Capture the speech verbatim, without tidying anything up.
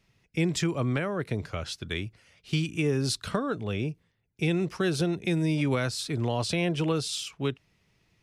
into American custody. He is currently in prison in the U S in Los Angeles, which